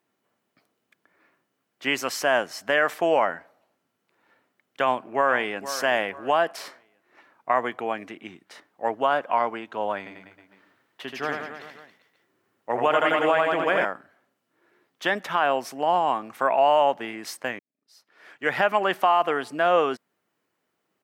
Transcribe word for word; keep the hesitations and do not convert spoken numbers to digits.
Jesus says, therefore, don't worry and say, what are we going to eat? Or what are we going to drink? Or what are we going to wear? Gentiles long for all these things. Your heavenly Father knows